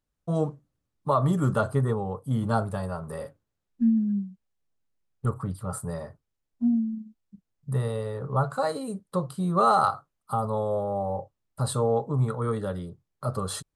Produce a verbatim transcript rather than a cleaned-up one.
を、まあ見るだけでもいいな、みたいなんで、うん。よく行きますね。うん。で、若い時は、あの多少海泳いだり、あと